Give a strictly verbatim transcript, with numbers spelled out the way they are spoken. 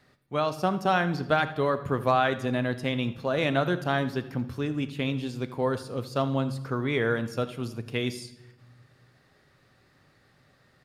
Well, sometimes a backdoor provides an entertaining play, and other times it completely changes the course of someone's career, and such was the case